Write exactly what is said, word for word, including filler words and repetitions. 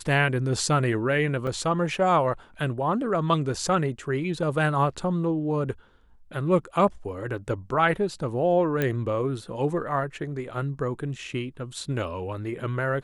stand in the sunny rain of a summer shower, and wander among the sunny trees of an autumnal wood, and look upward at the brightest of all rainbows overarching the unbroken sheet of snow on the American